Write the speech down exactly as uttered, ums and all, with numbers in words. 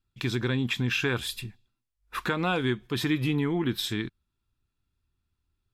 из ограниченной шерсти. В канаве посередине улицы